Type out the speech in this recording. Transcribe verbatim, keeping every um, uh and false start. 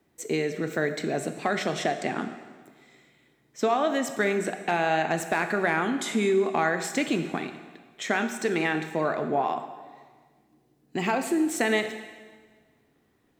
is referred to as a partial shutdown. So all of this brings uh, us back around to our sticking point, Trump's demand for a wall. The House and Senate